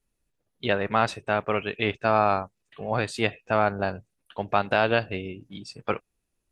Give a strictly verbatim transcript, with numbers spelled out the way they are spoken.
y además estaba, proye- estaba, como vos decías, estaban la- con pantallas y, y se pro-